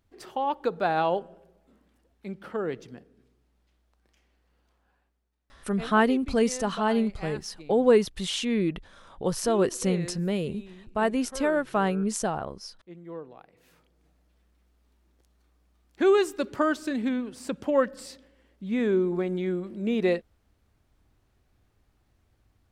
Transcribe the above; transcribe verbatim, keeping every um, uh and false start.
talk about encouragement. From hiding place to hiding place, always pursued, or so it seemed to me, by these terrifying missiles. In your life, who is the person who supports you when you need it?